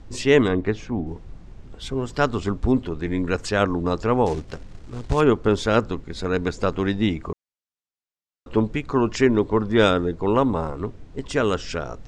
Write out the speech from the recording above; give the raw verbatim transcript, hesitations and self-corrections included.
insieme anche il suo. Sono stato sul punto di ringraziarlo un'altra volta, ma poi ho pensato che sarebbe stato ridicolo. Ho fatto un piccolo cenno cordiale con la mano e ci ha lasciati.